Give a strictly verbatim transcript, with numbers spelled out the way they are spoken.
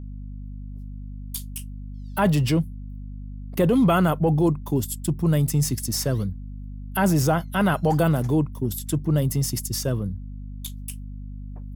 Ajụjụ: kedu mba a na-akpọ Gold Coast tupu nineteen sixty-seven? Azịza: a na-akpọ Ghana Gold Coast tupu nineteen sixty-seven.